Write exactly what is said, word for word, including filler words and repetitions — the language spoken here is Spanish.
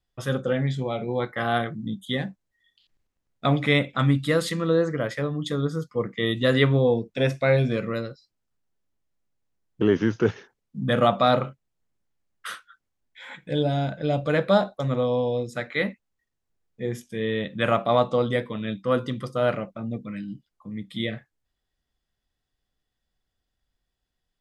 hacer traer mi Subaru acá, mi Kia. Aunque a mi Kia sí me lo he desgraciado muchas veces porque ya llevo tres pares de ruedas. ¿Qué le hiciste? Derrapar. En la, en la prepa, cuando lo saqué, este, derrapaba todo el día con él. Todo el tiempo estaba derrapando con el, con mi Kia.